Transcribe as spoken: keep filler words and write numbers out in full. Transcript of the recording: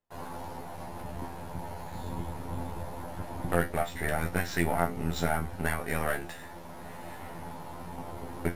Very blustery. Let's see what happens um, now at the other end.